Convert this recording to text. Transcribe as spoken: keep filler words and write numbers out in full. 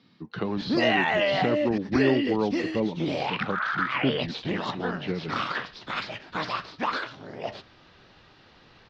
who coincided with several real-world developments that helped contribute to its longevity.